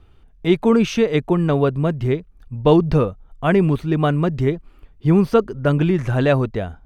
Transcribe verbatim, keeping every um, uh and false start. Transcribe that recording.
एकोणीसशे एकोणनव्वद मध्ये बौद्ध आणि मुस्लिमांमध्ये हिंसक दंगली झाल्या होत्या.